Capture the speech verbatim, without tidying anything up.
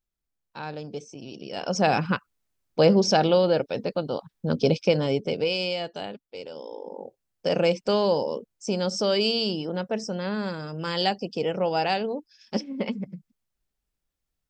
a la invisibilidad. O sea, ajá, puedes usarlo de repente cuando no quieres que nadie te vea, tal, pero de resto, si no soy una persona mala que quiere robar algo,